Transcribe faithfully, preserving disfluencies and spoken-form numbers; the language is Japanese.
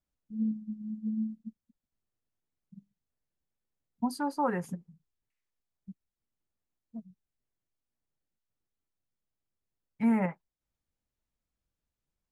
うん、面白そうですね。ええ、